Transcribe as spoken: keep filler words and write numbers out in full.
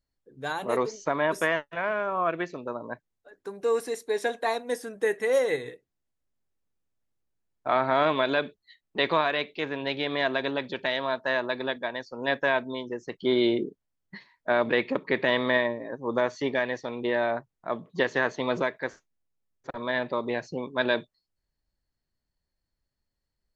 गाने और तुम उस समय उस पे ना और भी सुनता था मैं। तुम तो उस स्पेशल टाइम में सुनते थे। हाँ हाँ, मतलब देखो, हर एक की जिंदगी में अलग अलग जो टाइम आता है, अलग अलग गाने सुन लेता है आदमी। जैसे कि ब्रेकअप के टाइम में उदासी गाने सुन लिया। अब जैसे हंसी मजाक का समय है तो अभी हंसी, मतलब